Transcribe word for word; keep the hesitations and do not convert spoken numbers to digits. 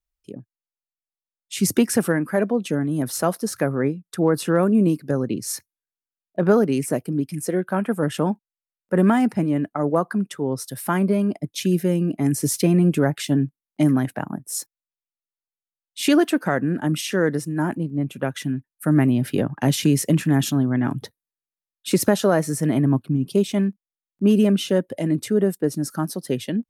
you. She speaks of her incredible journey of self-discovery towards her own unique abilities. Abilities that can be considered controversial, but in my opinion are welcome tools to finding, achieving, and sustaining direction in life balance. Sheila Trecartin, I'm sure, does not need an introduction for many of you, as she's internationally renowned. She specializes in animal communication, mediumship, and intuitive business consultation,